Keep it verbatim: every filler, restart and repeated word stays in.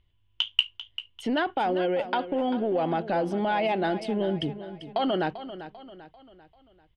Tinapa nwere akụrụngwa ụwa maka azụmahịa na ntụrụndụ. Ọ nọ na